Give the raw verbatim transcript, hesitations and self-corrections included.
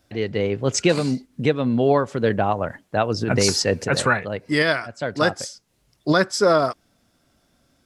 idea, Dave. Let's give them give them more for their dollar. That was what that's, Dave said today. That's right. Like, yeah, that's our topic. Let's let's uh,